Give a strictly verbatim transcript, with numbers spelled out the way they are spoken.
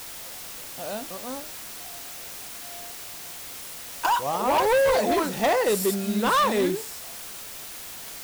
Uh-uh. Uh-uh. Wow. Wow. His head been nice.